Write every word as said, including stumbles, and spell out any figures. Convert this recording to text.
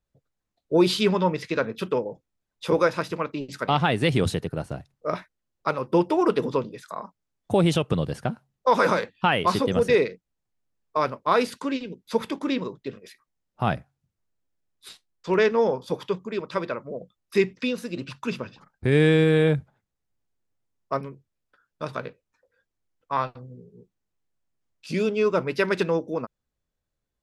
美味しいものを見つけたんで、ちょっと紹介させてもらっていいですかね。あ、はい、ぜひ教えてください。あ、あのドトールってご存知ですか？コーヒーショップのですか？あ、はいはい。はい、あそこであのアイスクリーム、ソフトクリームが売ってるんですよ。はい。それのソフトクリームを食べたらもう絶品すぎてびっくりしました。へー。あの、なんですかね、あの牛乳がめちゃめちゃ濃厚な